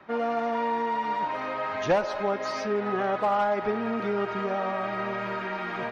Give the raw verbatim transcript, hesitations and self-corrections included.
Love, just what sin have I been guilty of?